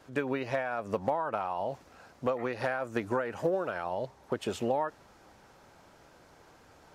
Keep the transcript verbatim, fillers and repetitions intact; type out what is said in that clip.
do we have the barred owl, but we have the great horned owl, which is large.